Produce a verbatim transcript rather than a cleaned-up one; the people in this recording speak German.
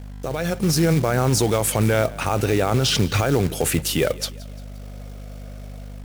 Dabei hätten sie in Bayern sogar von der hadrianischen Teilung profitiert.